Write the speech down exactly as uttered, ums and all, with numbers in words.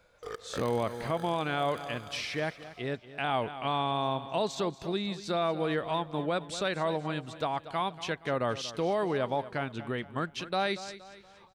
So uh, come on out and check it out. Um, also, please, uh, while you're on the website, harlan williams dot com, check out our store. We have all kinds of great merchandise.